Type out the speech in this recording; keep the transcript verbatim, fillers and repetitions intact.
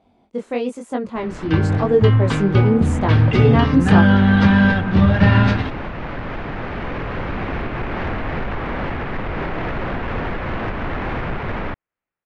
The phrase is sometimes used, although the person giving the stunt may not himself.